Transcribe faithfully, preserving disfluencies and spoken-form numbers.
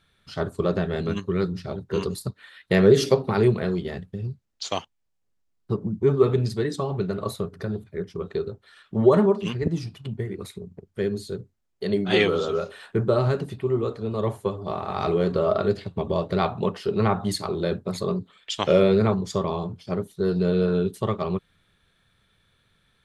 مش عارف ولاد عمامك، مم. ولاد مش عارف كده مم. بس. يعني ماليش حكم عليهم قوي يعني، فاهم. صح. بيبقى بالنسبه لي صعب ان انا اصلا اتكلم في حاجات شبه كده، وانا برضو مم. الحاجات دي مش بتيجي في بالي اصلا، فاهم ازاي. يعني ايوه بيبقى, بالظبط. بيبقى, بيبقى هدفي طول الوقت ان انا ارفه على الواد، نضحك مع بعض، نلعب ماتش، نلعب بيس على اللاب مثلا، صح. آه نلعب مصارعه، مش عارف، ن- نتفرج على